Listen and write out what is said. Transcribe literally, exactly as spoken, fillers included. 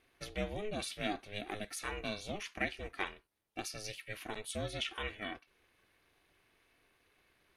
Es ist bewundernswert, wie Alexander so sprechen kann, dass er sich wie Französisch anhört.